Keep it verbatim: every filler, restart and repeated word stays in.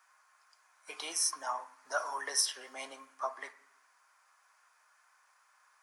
It is now the oldest remaining public